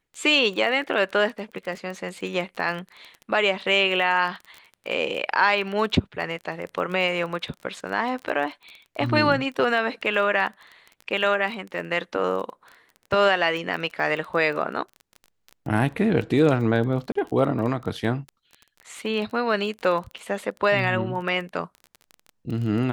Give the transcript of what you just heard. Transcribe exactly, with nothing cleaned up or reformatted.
Sí, ya dentro de toda esta explicación sencilla están varias reglas, eh, hay muchos planetas de por medio, muchos personajes, pero es, es muy Mm, bonito una vez que logra, que logras entender todo, toda la dinámica del juego, ¿no? Ay, qué divertido. Me, me gustaría jugar en alguna ocasión. Sí, es muy bonito, quizás se pueda en algún Ujú, momento. ujú.